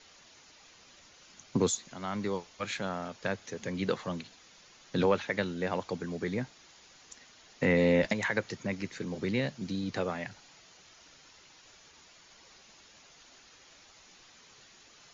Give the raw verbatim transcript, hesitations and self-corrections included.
بصي، انا عندي ورشه بتاعت تنجيد افرنجي، اللي هو الحاجه اللي ليها علاقه بالموبيليا. آه، اي حاجه بتتنجد في الموبيليا دي تبع يعني.